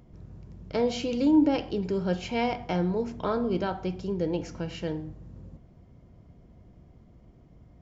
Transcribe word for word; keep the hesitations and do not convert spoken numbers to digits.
and she leaned back into her chair and moved on without taking the next question